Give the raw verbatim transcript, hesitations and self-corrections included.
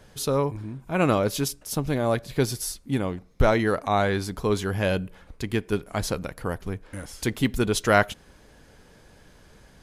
So mm-hmm. I don't know. It's just something I like because it's, you know, bow your eyes and close your head to get the, I said that correctly, yes. to keep the distraction.